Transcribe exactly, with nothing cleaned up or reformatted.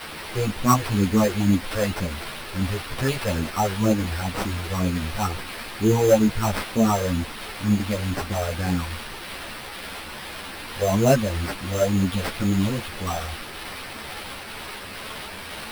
For example, the great one is Plato, and his potatoes, as women have been growing in the past, were already past flowering and beginning to die down. While lemons were only just coming out to flower.